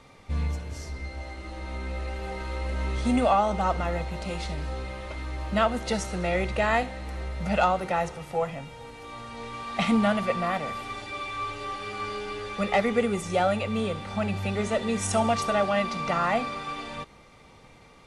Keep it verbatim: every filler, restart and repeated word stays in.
He knew all about my reputation, not with just the married guy, but all the guys before him. And none of it mattered. When everybody was yelling at me and pointing fingers at me so much that I wanted to die,